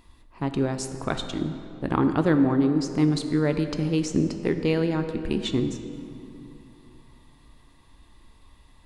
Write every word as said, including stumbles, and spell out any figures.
Had you asked the question, that on other mornings they must be ready to hasten to their daily occupations,